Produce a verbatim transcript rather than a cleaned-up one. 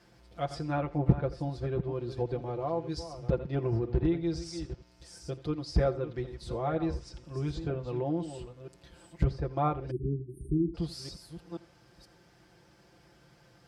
Assinaram a convocação os vereadores Valdemar Alves, Danilo Rodrigues, Antônio César Benito Soares, Luiz Fernando Alonso, Josemar Medeiros Frutos,